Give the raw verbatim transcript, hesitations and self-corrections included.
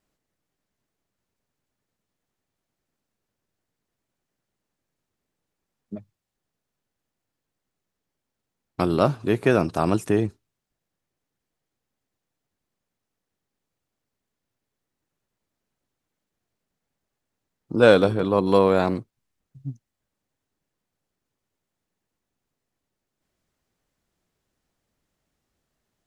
الله، ليه كده؟ انت عملت ايه؟ لا اله الا الله يا عم.